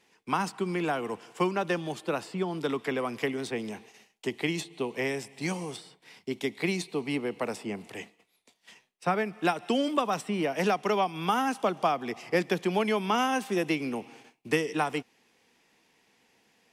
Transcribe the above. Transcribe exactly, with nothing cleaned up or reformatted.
Más que un milagro, fue una demostración de lo que el Evangelio enseña, que Cristo es Dios y que Cristo vive para siempre. ¿Saben? La tumba vacía es la prueba más palpable, el testimonio más fidedigno de la victoria.